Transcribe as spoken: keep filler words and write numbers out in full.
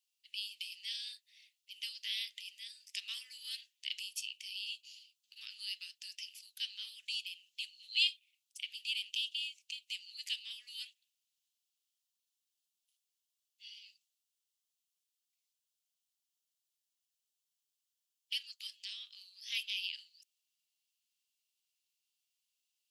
Đi đến đến đâu ta? Đến Cà Mau luôn. Tại vì chị thấy mọi người bảo từ thành phố Cà Mau đi đến điểm mũi ấy. Chị mình đi đến cái cái cái điểm mũi Cà Mau luôn. Ừ. Em một tuần đó, ở hai ngày ở